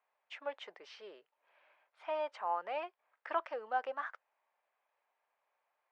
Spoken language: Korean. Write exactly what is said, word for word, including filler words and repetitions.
춤을 추듯이 새해 전에 그렇게 음악에 막